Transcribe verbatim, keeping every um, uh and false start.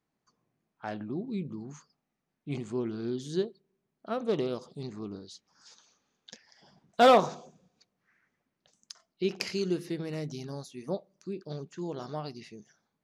Un loup, une louve. Une voleuse, un voleur, une voleuse. Alors, écrit le féminin des noms suivants, puis on tourne la marque du féminin.